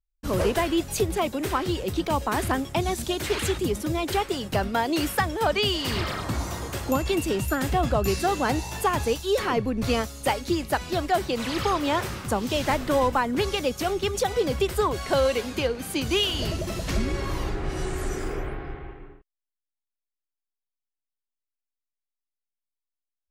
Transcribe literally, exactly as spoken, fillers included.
礼拜日凊彩本欢喜会去到巴送 N S K Trade City 孙爱 Jetty 甲 money 送予你。赶紧找三到五月组员，查一以下文件，再去十点到现场报名，总价值五万 ringgit 的奖金奖品的得主，可能就是你。